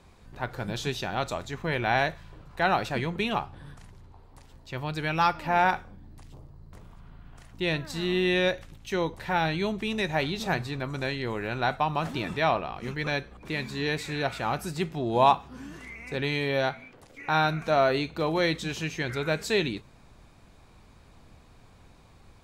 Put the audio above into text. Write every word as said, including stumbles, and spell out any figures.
他可能是想要找机会来干扰一下佣兵啊。前锋这边拉开，电机就看佣兵那台遗产机能不能有人来帮忙点掉了。佣兵的电机是想要自己补，这里安的一个位置是选择在这里。